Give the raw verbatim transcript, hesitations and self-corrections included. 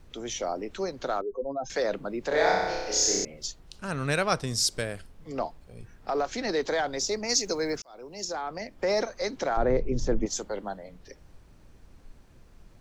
ufficiali, tu entravi con una ferma di tre anni e sei mesi. Ah, non eravate in S P E? No. Okay. Alla fine dei tre anni e sei mesi dovevi fare un esame per entrare in servizio permanente.